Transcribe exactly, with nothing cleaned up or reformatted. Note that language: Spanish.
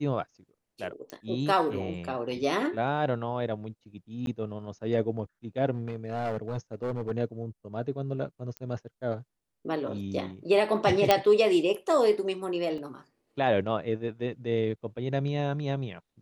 séptimo básico, claro. Chuta, un Y cabro, un eh, cabro, ¿ya? claro, no, era muy chiquitito, no, no sabía cómo explicarme, me daba vergüenza todo, me ponía como un tomate cuando, la, cuando se me acercaba. Valor, ya. Y ¿Y era compañera tuya directa o de tu mismo nivel nomás? claro, no, es de, de, de compañera mía, mía, mía.